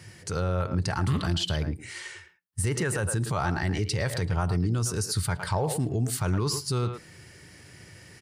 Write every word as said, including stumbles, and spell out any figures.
äh, mit der Antwort einsteigen. Seht ihr es als sinnvoll an, einen E T F, der gerade im Minus ist, zu verkaufen, um Verluste